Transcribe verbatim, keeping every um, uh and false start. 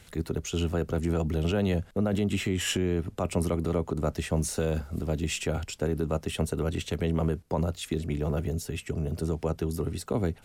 które przeżywają prawdziwe oblężenie. No na dzień dzisiejszy, patrząc rok do roku dwa tysiące dwudziesty czwarty do dwa tysiące dwudziestego piątego, mamy ponad ćwierć miliona więcej ściągnięte z opłaty uzdrowiskowej.